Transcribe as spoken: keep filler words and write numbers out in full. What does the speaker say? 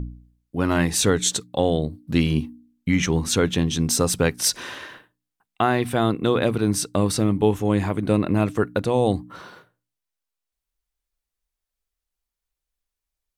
when I searched all the usual search engine suspects, I found no evidence of Simon Beaufoy having done an advert at all.